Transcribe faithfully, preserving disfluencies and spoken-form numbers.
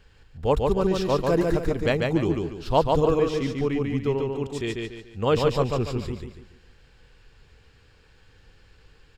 বর্তমানে সরকারি খাতের ব্যাংকগুলো সব ধরনের শিল্প ঋণ বিতরণ করছে নয় শতাংশ সুদে।